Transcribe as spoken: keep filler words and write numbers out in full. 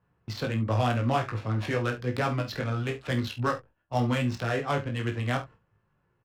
sitting behind a microphone feel that the government's going to let things rip on Wednesday, open everything up,